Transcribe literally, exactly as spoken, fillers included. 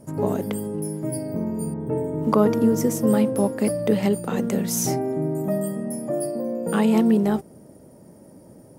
of God. God uses my pocket to help others. I am enough